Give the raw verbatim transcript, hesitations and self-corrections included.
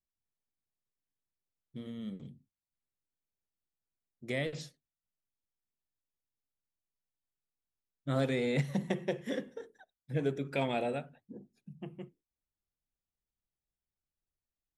हम्म। Gas. अरे मैं तो तुक्का मारा था।